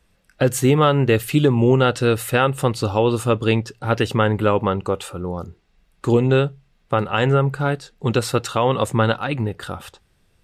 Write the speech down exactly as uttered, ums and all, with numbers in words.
Als Seemann, der viele Monate fern von zu Hause verbringt, hatte ich meinen Glauben an Gott verloren. Gründe waren Einsamkeit und das Vertrauen auf meine eigene Kraft.